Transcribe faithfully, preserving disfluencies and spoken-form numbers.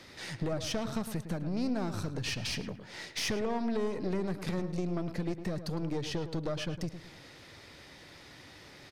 להשחף את הנינה החדשה שלו. שלום ללנה קרנדלין, מנכ"לית תיאטרון גשר, תודה שאת